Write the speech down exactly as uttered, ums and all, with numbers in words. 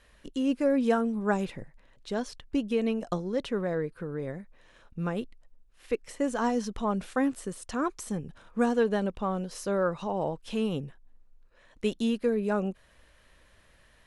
Eager young writer just beginning a literary career might fix his eyes upon Francis Thompson rather than upon Sir Hall Caine. The eager young